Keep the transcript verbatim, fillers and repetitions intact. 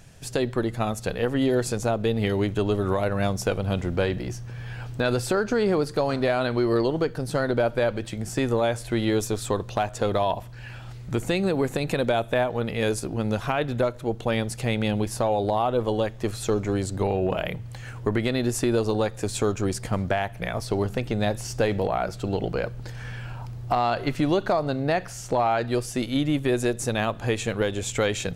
Stayed pretty constant. Every year since I've been here, we've delivered right around seven hundred babies. Now the surgery was going down and we were a little bit concerned about that, but you can see the last three years have sort of plateaued off. The thing that we're thinking about that one is when the high deductible plans came in, we saw a lot of elective surgeries go away. We're beginning to see those elective surgeries come back now, so we're thinking that's stabilized a little bit. Uh, if you look on the next slide, you'll see E D visits and outpatient registration.